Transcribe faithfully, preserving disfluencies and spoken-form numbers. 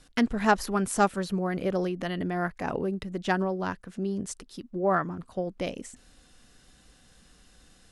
And perhaps one suffers more in Italy than in America, owing to the general lack of means to keep warm on cold days.